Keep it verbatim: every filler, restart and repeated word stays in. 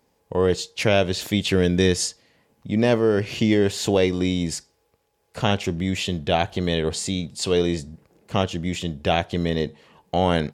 or it's Travis featuring this, you never hear Swae Lee's contribution documented or see Swae Lee's contribution documented on